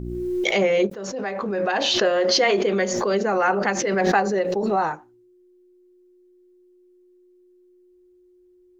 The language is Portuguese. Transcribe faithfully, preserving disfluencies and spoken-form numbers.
É, então você vai comer bastante. E aí tem mais coisa lá, no caso você vai fazer por lá?